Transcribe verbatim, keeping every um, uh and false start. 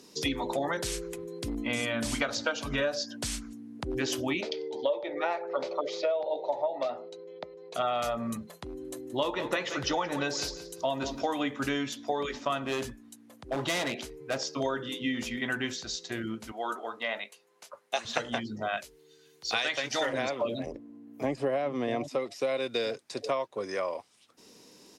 Steve McCormick, and we got a special guest this week, Logan Mack from Purcell, Oklahoma. Um, Logan, thanks for joining us on this poorly produced, poorly funded, organic. That's the word you use. You introduced us to the word organic. We start using that. So thanks, thanks for joining for us, Logan. Me. Thanks for having me. I'm so excited to to talk with y'all.